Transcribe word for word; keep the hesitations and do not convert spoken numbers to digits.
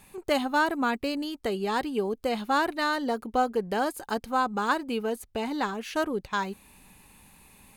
તહેવાર માટેની તૈયારીઓ તહેવારના લગભગ દસ અથવા બાર દિવસ પહેલા શરૂ થાય.